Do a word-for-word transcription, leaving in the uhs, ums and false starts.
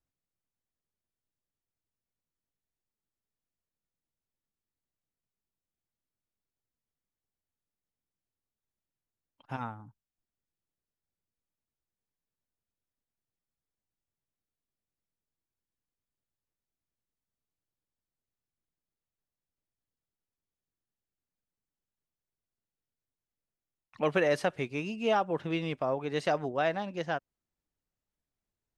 हाँ और फिर ऐसा फेंकेगी कि आप उठ भी नहीं पाओगे, जैसे अब हुआ है ना इनके साथ।